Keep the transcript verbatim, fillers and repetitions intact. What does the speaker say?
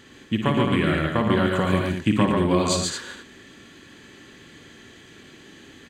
You probably are. You probably are crying. He probably was.